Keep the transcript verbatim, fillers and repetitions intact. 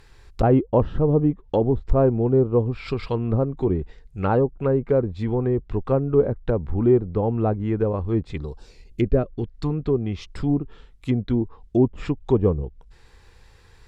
তাই অস্বাভাবিক অবস্থায় মনের রহস্য সন্ধান করে নায়ক নায়িকার জীবনে প্রকাণ্ড একটা ভুলের দম লাগিয়ে দেওয়া হয়েছিল। এটা অত্যন্ত নিষ্ঠুর কিন্তু ঔৎসুক্যজনক।